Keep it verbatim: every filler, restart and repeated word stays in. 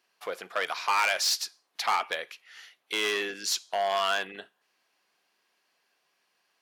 with, and probably the hottest topic, is on